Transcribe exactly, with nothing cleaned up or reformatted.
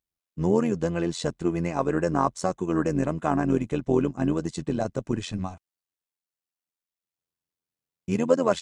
നൂറ് യുദ്ധങ്ങളിൽ ശത്രുവിനെ അവരുടെ നാപ്സാക്കുകളുടെ നിറം കാണാൻ ഒരിക്കൽ പോലും അനുവദിച്ചിട്ടില്ലാത്ത പുരുഷന്മാർ. ഇരുപത് വർഷം